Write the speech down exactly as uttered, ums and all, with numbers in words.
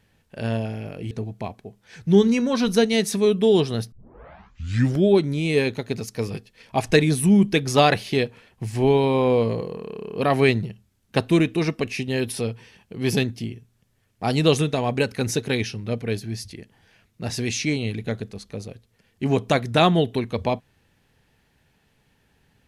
э, этого папу. Но он не может занять свою должность. Его не, как это сказать, авторизуют экзархи в Равенне, которые тоже подчиняются Византии. Они должны там обряд consecration, да, произвести. Освящение, или как это сказать. И вот тогда, мол, только папа